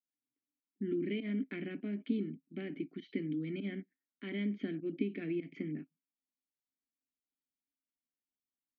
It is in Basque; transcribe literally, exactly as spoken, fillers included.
Lurrean harrapakin bat ikusten duenean, harantz albotik abiatzen da.